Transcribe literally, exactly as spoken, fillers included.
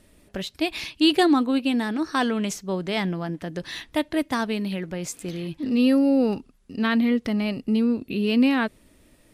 ಪ್ರಶ್ನೆ, ಈಗ ಮಗುವಿಗೆ ನಾನು ಹಾಲು ಉಣಿಸಬಹುದೇ ಅನ್ನುವಂಥದ್ದು. ಡಾಕ್ಟ್ರೆ, ತಾವೇನು ಹೇಳಿ ಬಯಸ್ತೀರಿ? ನೀವು ನಾನು ಹೇಳ್ತೇನೆ, ನೀವು ಏನೇ